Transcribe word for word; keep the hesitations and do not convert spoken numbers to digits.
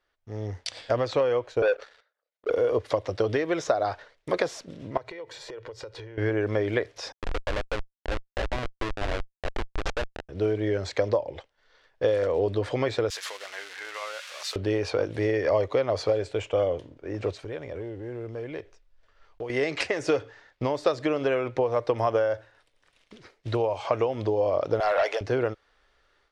Mm. Ja, men så har jag också uppfattat det. Och det är väl så här, man kan, man kan ju också se det på ett sätt, hur, hur är det möjligt? Då är det ju en skandal. Eh, och då får man ju ställa sig frågan, hur, hur har det, alltså det är, vi är A I K en av Sveriges största idrottsföreningar. Hur, hur är det möjligt? Och egentligen så, någonstans grundar det väl på att de hade, då har de då, den här agenturen